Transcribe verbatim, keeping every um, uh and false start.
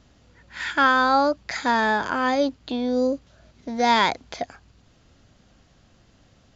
How can I do that?